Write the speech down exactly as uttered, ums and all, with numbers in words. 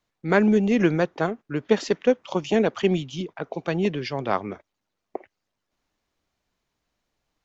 Malmené le matin, le percepteur revient l'après-midi accompagné de gendarmes.